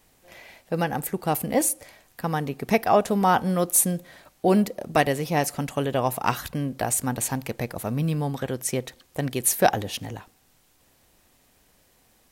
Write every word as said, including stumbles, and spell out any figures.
Wenn man am Flughafen ist, kann man die Gepäckautomaten nutzen und bei der Sicherheitskontrolle darauf achten, dass man das Handgepäck auf ein Minimum reduziert. Dann geht es für alle schneller.